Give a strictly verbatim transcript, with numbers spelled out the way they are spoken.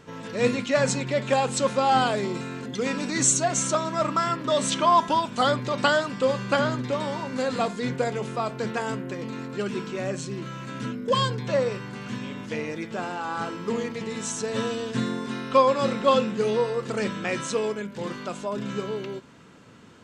e gli chiesi che cazzo fai. Lui mi disse sono Armando, scopo tanto tanto tanto, nella vita ne ho fatte tante. Io gli chiesi quante, in verità lui mi disse con orgoglio tre e mezzo nel portafoglio.